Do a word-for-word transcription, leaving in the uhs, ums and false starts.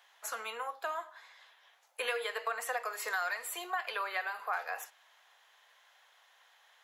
Un minuto y luego ya te pones el acondicionador encima y luego ya lo enjuagas.